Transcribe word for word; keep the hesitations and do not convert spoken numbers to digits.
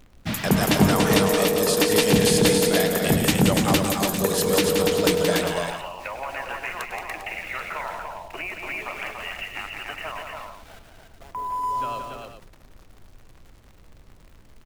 At that point, I am up this and just stay back. And if you don't know my voicemail, it's going to play back. No one is available to take your call. Please leave a message after the tone. Dub.